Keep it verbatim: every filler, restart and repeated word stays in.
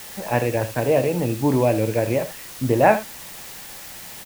harrera sarearen helburua lorgarria dela